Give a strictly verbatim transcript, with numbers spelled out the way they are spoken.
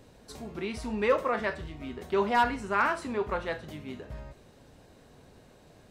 descobrisse o meu projeto de vida, que eu realizasse o meu projeto de vida.